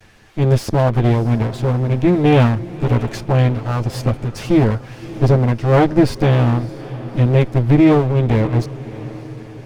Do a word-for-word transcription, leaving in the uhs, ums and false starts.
in this small video window. So what I'm going to do now that I've explained all the stuff that's here is I'm going to drag this down and make the video window as